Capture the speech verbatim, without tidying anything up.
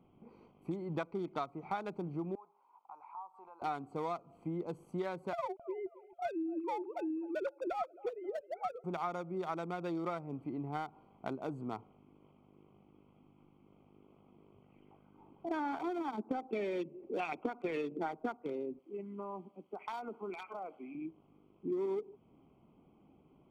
في دقيقة في حالة الجمود الحاصلة الآن سواء في السياسة في العربي على ماذا يراهن في إنهاء الأزمة؟ أنا أعتقد أعتقد أعتقد إنه التحالف العربي